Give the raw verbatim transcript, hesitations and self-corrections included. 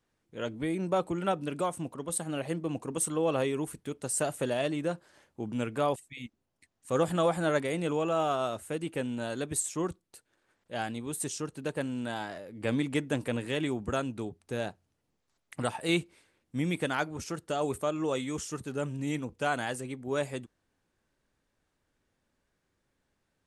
راكبين بقى كلنا بنرجعوا في ميكروباص، احنا رايحين بميكروباص اللي هو الهيروف التويوتا السقف العالي ده، وبنرجعوا فيه. فروحنا واحنا راجعين، الولا فادي كان لابس شورت، يعني بص الشورت ده كان جميل جدا، كان غالي وبراند وبتاع. راح ايه، ميمي كان عاجبه الشورت قوي، فقال له ايوه الشورت ده منين وبتاع، انا عايز اجيب واحد.